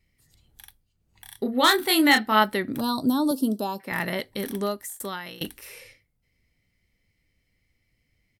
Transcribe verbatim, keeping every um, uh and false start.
one thing that bothered, well, now looking back at it, it looks like